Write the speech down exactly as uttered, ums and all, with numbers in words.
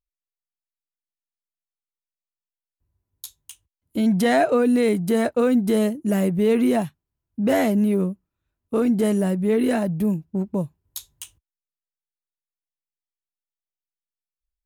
Ǹjẹ́ o lè jẹ oúnjẹ Liberia? Bẹ́ẹ̀ni o, oúnjẹ Liberia dùn púpọ̀.